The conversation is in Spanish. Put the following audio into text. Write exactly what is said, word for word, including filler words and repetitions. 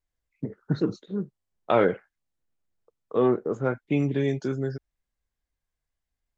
A ver, o, o sea, ¿qué ingredientes necesitas?